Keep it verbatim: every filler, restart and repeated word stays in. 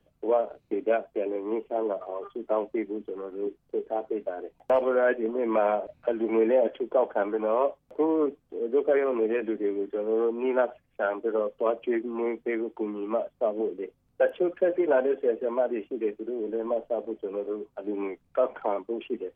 ဝဒေတာပြန်လည်ငင်းဆန်းလာအောင်စုတောင်းပေးဖို့ကျွန်တော်တို့စကားပေးတာလေနောက်ပြီးတော့ဒီနေ့မှာအလူငွေနဲ့အထူးကောက်ခံပြီးတော့အခုဒုက္ခရောက်နေတဲ့လူတွေကိုကျွန်တော်တို့နိလဆန်ပြီးတော့တွားကျွေးမွေးပေးဖို့ကူညီမှစဖို့လေတချို့ထက်စီလာတဲ့ဆရာဆရာမတွေရှိတယ်သူတို့လည်းမစဖို့ကျွန်တော်တို့အလူငွေကောက်ခံဖို့ရှိတယ်